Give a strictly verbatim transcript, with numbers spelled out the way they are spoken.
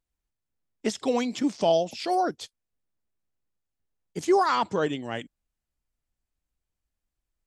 is going to fall short. If you are operating right